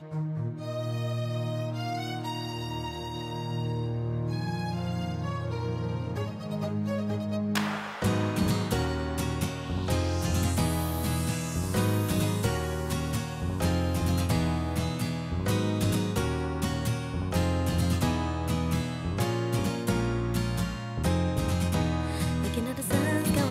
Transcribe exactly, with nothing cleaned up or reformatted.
Looking at the sun